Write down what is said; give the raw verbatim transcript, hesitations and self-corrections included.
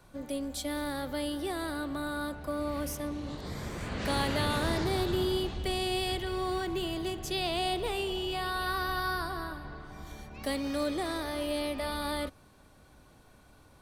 దించావయ్యా మా కోసం కాలానని పేరు నిలిచేనయ్యా కన్నుల ఎడారి